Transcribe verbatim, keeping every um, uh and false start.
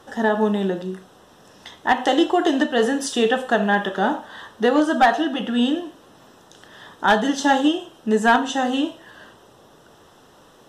खराब होने लगी। At Talikot in the present state of Karnataka, there was a battle between Adil Shahi, Nizam Shahi,